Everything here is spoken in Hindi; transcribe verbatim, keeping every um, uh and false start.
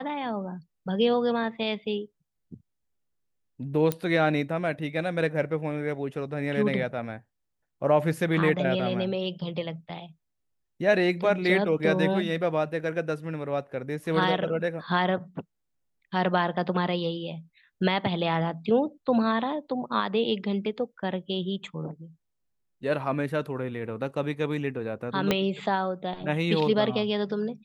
आया होगा, भगे होगे वहां से ऐसे ही। दोस्त गया नहीं था मैं, ठीक है ना, मेरे घर पे फोन करके पूछ रहा था, धनिया लेने झूठ। गया था मैं। और ऑफिस से भी हाँ, लेट आया धनिया था लेने मैं। में एक घंटे लगता है। यार एक तो बार लेट हो जब गया, देखो तुम, यहीं पे बातें करके दस मिनट बर्बाद कर दिए, इससे बड़ी बात हर और बढ़ेगा। हर हर बार का तुम्हारा यही है। मैं पहले आ जाती हूँ, तुम्हारा तुम आधे एक घंटे तो करके ही छोड़ोगे। यार हमेशा थोड़े लेट होता, कभी कभी लेट हो जाता है, तुम तो। हमेशा होता है। नहीं पिछली होता। बार क्या किया था तुमने?